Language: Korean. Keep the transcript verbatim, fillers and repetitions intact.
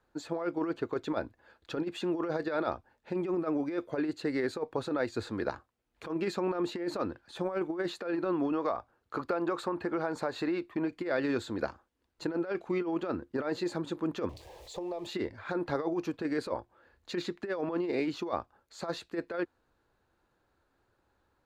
생활고를 겪었지만 전입신고를 하지 않아 행정당국의 관리체계에서 벗어나 있었습니다. 경기 성남시에선 생활고에 시달리던 모녀가 극단적 선택을 한 사실이 뒤늦게 알려졌습니다. 지난달 구일 오전 열한 시 삼십 분쯤 성남시 한 다가구 주택에서 칠십 대 어머니 A씨와 사십 대 딸